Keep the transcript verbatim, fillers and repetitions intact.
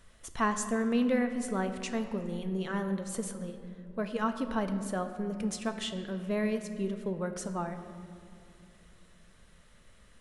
passed the remainder of his life tranquilly in the island of Sicily, where he occupied himself in the construction of various beautiful works of art.